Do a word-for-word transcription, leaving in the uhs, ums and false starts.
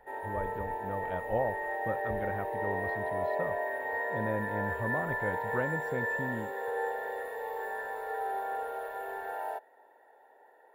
who I don't know at all, but I'm going to have to go and listen to his stuff. And then in harmonica, it's Brandon Santini.